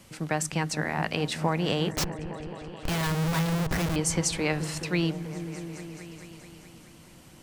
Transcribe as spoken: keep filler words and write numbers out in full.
from breast cancer at age forty-eight, and my previous history of three